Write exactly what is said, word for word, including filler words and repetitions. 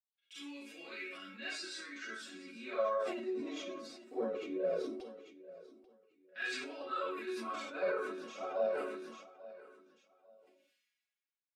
To avoid unnecessary trips to the E R and admissions for G S. As you all know, it is much better for the child.